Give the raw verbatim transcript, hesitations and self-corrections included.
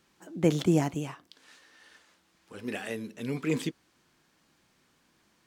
del día a día? Pues mira, en, en un principio